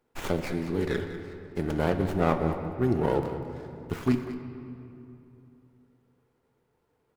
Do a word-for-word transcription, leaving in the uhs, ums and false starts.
Centuries later, in the Magnus novel Ringworld, the fleet